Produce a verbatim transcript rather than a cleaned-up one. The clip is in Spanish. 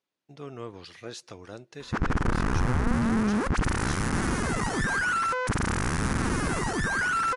Creando nuevos restaurantes y negocios comunes.